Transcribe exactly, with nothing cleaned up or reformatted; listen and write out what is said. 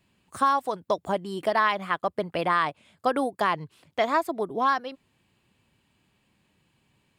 ข้าวฝนตกพอดีก็ได้นะคะก็เป็นไปได้ก็ดูกันแต่ถ้าสมมติว่าไม่